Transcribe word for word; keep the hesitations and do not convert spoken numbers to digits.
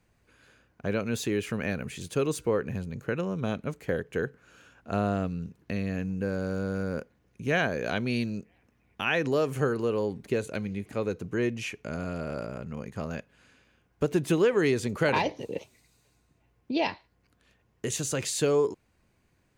I don't know Sears from Adam. She's a total sport and has an incredible amount of character. Um, and, uh, yeah, I mean, I love her little guess. I mean, you call that the bridge? Uh, I don't know what you call that. But the delivery is incredible. I th- yeah. It's just like so